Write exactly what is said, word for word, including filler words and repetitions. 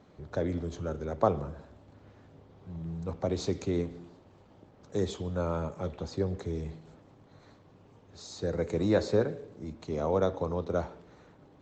el Cabildo Insular de La Palma. Nos parece que es una actuación que se requería hacer y que ahora con otras